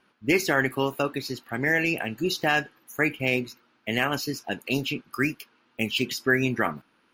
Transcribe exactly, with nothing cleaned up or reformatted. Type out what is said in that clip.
This article focuses primarily on Gustav Freytag's analysis of ancient Greek and Shakespearean drama.